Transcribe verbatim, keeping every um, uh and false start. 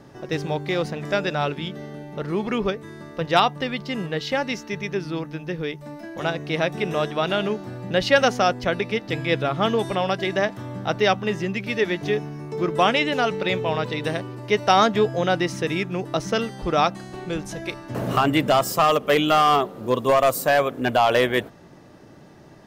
ਅਤੇ ਇਸ ਮੌਕੇ ਉਹ ਸੰਗਤਾਂ ਦੇ ਨਾਲ ਵੀ रूबरू होए। पंजाब दे विच नशियां दी स्थिति ते जोर दिंदे होए उन्हां कहा कि नौजवानां नूं नशियां दा साथ छड्ड के चंगे राहां नूं अपनाउणा चाहीदा है अते अपनी जिंदगी दे विच गुरबाणी दे नाल प्रेम पाउणा चाहीदा है कि तां जो उन्हां दे शरीर नूं असल खुराक मिल सके। हाँ जी, दस साल पहलां गुरुद्वारा साहिब नडाले विच